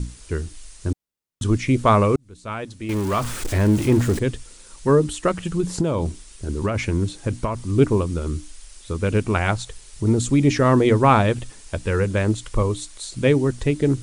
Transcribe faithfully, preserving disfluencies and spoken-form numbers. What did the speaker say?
and the roads which he followed, besides being rough and intricate, were obstructed with snow, and the Russians had thought little of them, so that at last, when the Swedish army arrived at their advanced posts, they were taken